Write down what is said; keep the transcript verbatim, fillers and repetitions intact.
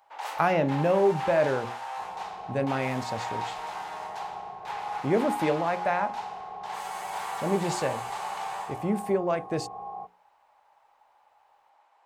I am no better than my ancestors. You ever feel like that? Let me just say, if you feel like this